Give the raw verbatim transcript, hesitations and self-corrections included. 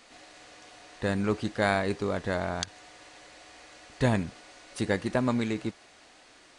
Dan logika itu ada dan. Jika kita memiliki